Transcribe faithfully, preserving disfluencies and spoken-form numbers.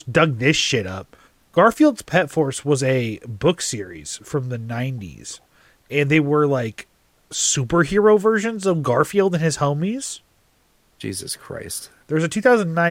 dug this shit up. Garfield's Pet Force was a book series from the nineties. And they were like superhero versions of Garfield and his homies. Jesus Christ. There's a two thousand nine